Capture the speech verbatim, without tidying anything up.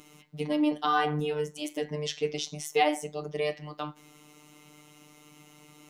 витамин А не воздействует на межклеточные связи, благодаря этому там